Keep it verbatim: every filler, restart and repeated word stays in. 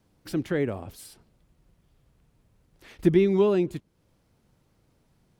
some trade-offs, to being willing to